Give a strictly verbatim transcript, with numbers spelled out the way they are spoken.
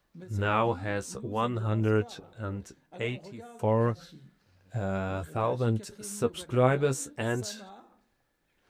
now has one hundred eighty-four thousand uh, subscribers, and